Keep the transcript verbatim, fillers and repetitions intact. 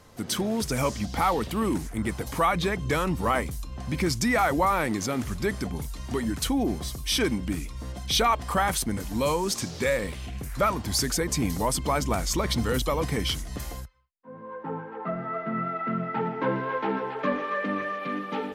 The tools to help you power through and get the project done right. Because DIYing is unpredictable, but your tools shouldn't be. Shop Craftsman at Lowe's today. Valid through six eighteen while supplies last. Selection varies by location.